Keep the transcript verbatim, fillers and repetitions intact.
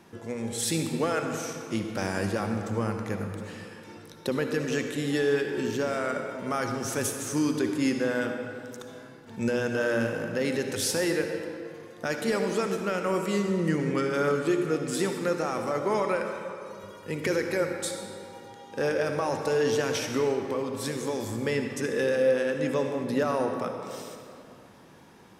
Com cinco anos, e pá, já muito ano, caramba. Também temos aqui já mais um fast food aqui na, na, na, na Ilha Terceira. Aqui há uns anos não, não havia nenhum, diziam que nadava. Agora, em cada canto, a, a malta já chegou para o desenvolvimento a, a nível mundial. Pá.